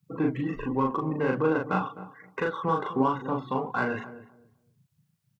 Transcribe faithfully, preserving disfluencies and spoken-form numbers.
Autopiste Voie Communale Bonaparte, quatre-vingt-trois, cinq cents à La